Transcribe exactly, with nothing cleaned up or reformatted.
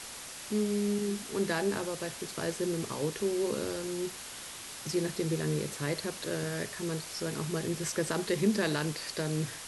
Hm, und dann aber beispielsweise mit dem Auto, ähm, also je nachdem, wie lange ihr Zeit habt, äh, kann man sozusagen auch mal in das gesamte Hinterland dann